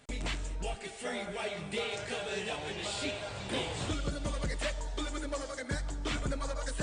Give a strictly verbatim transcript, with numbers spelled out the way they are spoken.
Walking free while you dead, covered up in the sheet. Bullet with the motherfucking tech, bullet with the motherfucking Mac, bullet with the motherfucking